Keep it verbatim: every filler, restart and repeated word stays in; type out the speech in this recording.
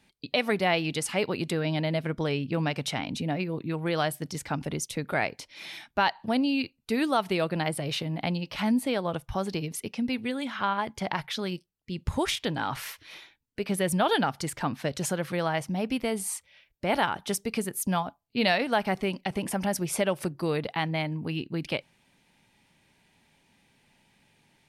every day you just hate what you're doing and inevitably you'll make a change. You know, you'll you'll realize the discomfort is too great. But when you do love the organization and you can see a lot of positives, it can be really hard to actually be pushed enough because there's not enough discomfort to sort of realize maybe there's better just because it's not, you know, like I think I think sometimes we settle for good and then we we'd get